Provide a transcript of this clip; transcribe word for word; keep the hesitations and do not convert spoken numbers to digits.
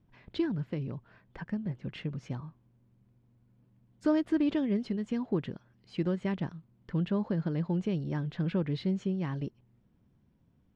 这样的费用他根本就吃不消。作为自闭症人群的监护者，许多家长同周慧和雷鸿渐一样承受着身心压力。